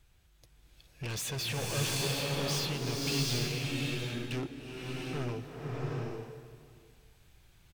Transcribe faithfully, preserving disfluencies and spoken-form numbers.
La station offre aussi une piste de de long.